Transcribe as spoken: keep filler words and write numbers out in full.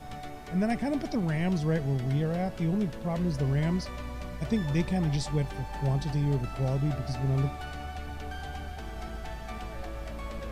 And then I kind of put the Rams right where we are at. The only problem is the Rams, I think they kind of just went for quantity over quality, because when I look